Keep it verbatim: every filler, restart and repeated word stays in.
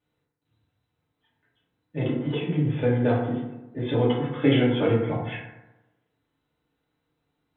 Elle est issue d'une famille d'artistes et se retrouve très jeune sur les planches.